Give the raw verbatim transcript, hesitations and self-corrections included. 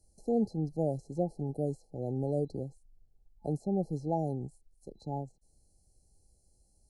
Thornton's verse is often graceful and melodious, and some of his lines, such as